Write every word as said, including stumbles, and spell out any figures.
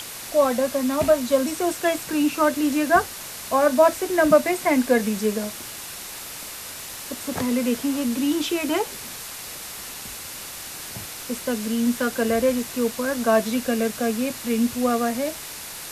को ऑर्डर करना हो बस जल्दी से उसका स्क्रीनशॉट लीजिएगा और व्हाट्सएप नंबर पे सेंड कर दीजिएगा। सबसे पहले देखें ये ग्रीन शेड है, इसका ग्रीन सा कलर है जिसके ऊपर गाजरी कलर का ये प्रिंट हुआ हुआ है।